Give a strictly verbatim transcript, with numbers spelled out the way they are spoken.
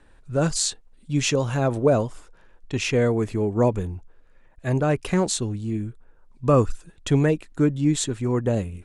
Thus you shall have wealth to share with your robin, and I counsel you both to make good use of your days.